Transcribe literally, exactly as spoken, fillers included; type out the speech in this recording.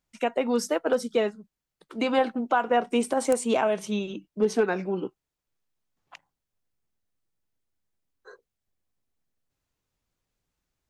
música te guste, pero si quieres, dime algún par de artistas y así, a ver si me suena alguno.